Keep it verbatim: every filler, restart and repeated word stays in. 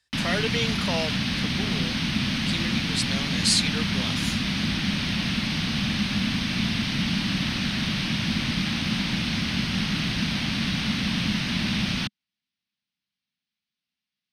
Prior to being called Kabul, the community was known as Cedar Bluff.